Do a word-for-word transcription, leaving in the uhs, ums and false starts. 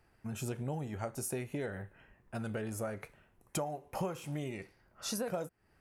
And she's like, no, you have to stay here. And then Betty's like, don't push me. She's like,